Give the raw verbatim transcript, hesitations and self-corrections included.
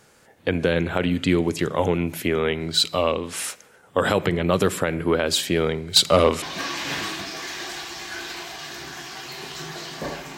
And then how do you deal with your own feelings of, or helping another friend who has feelings of